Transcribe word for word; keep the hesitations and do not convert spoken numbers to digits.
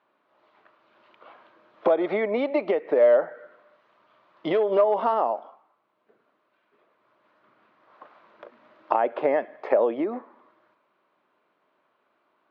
But if you need to get there, you'll know how. I can't tell you.